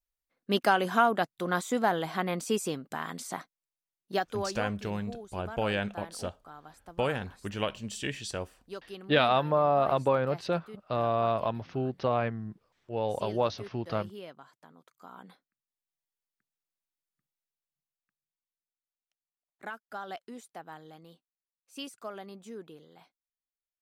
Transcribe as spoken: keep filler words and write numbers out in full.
mikä oli haudattuna syvälle hänen sisimpäänsä. Ja tuo Stam joined by Bojan Otsa. Bojan, would you like to introduce yourself? Yeah, I'm uh, I'm Bojan Otsa. Uh, I'm a full-time. Well, I was a full-time. Rakkaalle ystävälleni, siskolleni Judylle.